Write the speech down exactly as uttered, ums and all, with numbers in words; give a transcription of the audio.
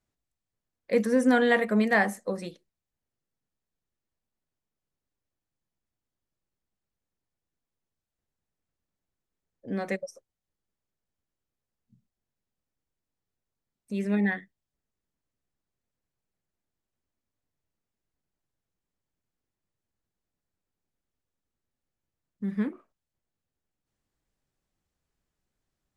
Entonces no la recomiendas, ¿o sí? No te gustó. Sí, es buena. Ujú.